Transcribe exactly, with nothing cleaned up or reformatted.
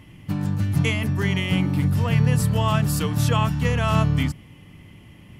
Inbreeding can claim this one, so chalk it up. These